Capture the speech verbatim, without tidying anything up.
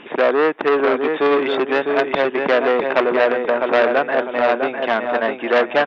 Polisləri terör örgütü IŞİD'in en tehlikeli kalelerinden sayılan El Meyadin kentine girerken